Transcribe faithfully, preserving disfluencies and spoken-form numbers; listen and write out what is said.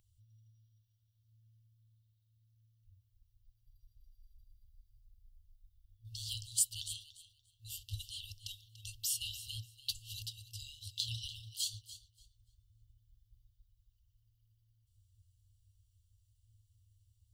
Bien installé, vous prenez le temps d'observer tout votre corps qui ralentit.